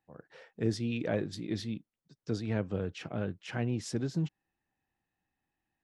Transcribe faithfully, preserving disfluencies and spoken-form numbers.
Or is he? Uh, is he? Is he? Does he have a, Ch- a Chinese citizenship?